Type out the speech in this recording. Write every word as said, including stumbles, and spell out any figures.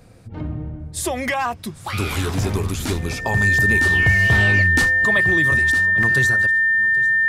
Sou um gato! Do realizador dos filmes Homens de Negro. Como é que me livro disto? Não tens nada...